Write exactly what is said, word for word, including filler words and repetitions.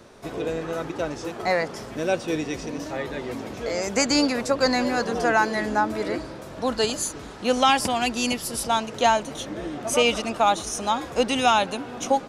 ödül törenlerinden bir tanesi. Evet. Neler söyleyeceksiniz? Ee, dediğin gibi çok önemli ödül törenlerinden biri. Buradayız. Yıllar sonra giyinip süslendik geldik seyircinin karşısına. Ödül verdim. Çok